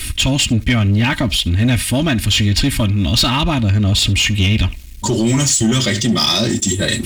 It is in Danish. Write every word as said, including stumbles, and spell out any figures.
Torsten Bjørn Jacobsen. Han er formand for Psykiatrifonden, og så arbejder han også som psykiater. Corona fylder rigtig meget i de her